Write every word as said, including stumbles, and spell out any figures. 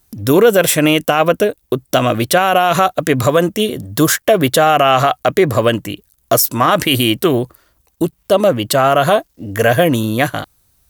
दूरदर्शने तावत् उत्तमविचाराः अपि भवन्ति दुष्टविचाराः अपि भवन्ति अस्माभिः तु उत्तमविचारः ग्रहणीयः